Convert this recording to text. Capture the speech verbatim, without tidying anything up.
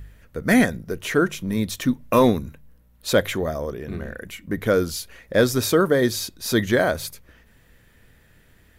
But man, the church needs to own sexuality in mm. marriage, because as the surveys suggest,